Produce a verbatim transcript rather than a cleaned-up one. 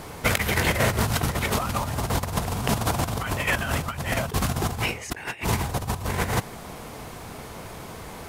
He's moving.